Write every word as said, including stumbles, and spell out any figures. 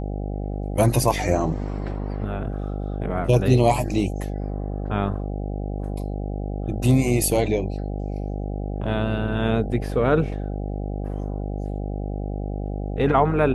يبقى انت صح يا عم. آه. يبقى كده اعمل اتنين ايه؟ واحد ليك. اه. اديني سؤال يلا. آه، اديك سؤال. ايه العملة